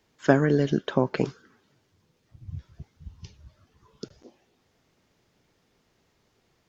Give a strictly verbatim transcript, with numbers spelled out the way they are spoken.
Very little talking.